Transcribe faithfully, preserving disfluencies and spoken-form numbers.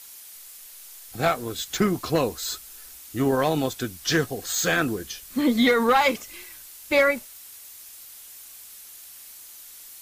That was too close. You were almost a Jill sandwich. You're right. Very